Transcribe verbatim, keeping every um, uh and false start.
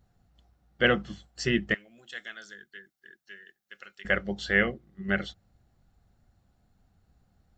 Pero pues sí, tengo muchas ganas de, de- de- de- de practicar boxeo. Me res-